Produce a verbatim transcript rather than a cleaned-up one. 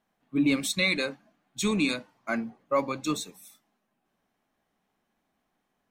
William Schneider, Junior and Robert Joseph.